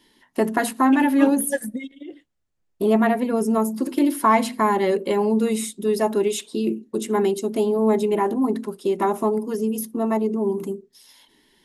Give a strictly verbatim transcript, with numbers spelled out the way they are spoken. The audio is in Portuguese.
Pedro Pascal é maravilhoso. Fazer. Ele é maravilhoso. Nossa, tudo que ele faz, cara, é um dos, dos atores que ultimamente eu tenho admirado muito, porque eu tava falando, inclusive, isso com meu marido ontem.